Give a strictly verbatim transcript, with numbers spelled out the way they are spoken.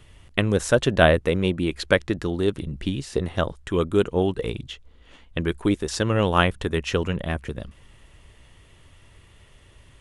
and with such a diet they may be expected to live in peace and health to a good old age, and bequeath a similar life to their children after them.